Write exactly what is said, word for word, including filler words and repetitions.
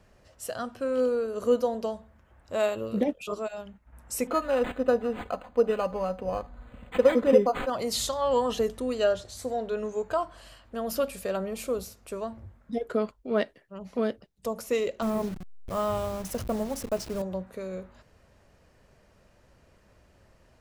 C'est un peu redondant. Euh, D'accord. genre, euh, c'est comme euh, ce que tu as dit à propos des laboratoires. C'est vrai que Ok. les patients, ils changent et tout, il y a souvent de nouveaux cas, mais en soi, tu fais la même chose, tu vois. D'accord. Ouais. Mm. Ouais. Donc, c'est un, à un certain moment, c'est fatigant. Donc, euh,